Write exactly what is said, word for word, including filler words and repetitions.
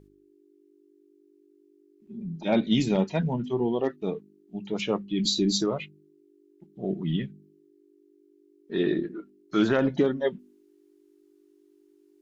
Dell iyi zaten. Monitör olarak da UltraSharp diye bir serisi var. O iyi. Ee, özelliklerine